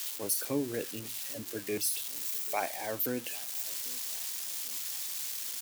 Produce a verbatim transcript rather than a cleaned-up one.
was co-written and produced by Arvid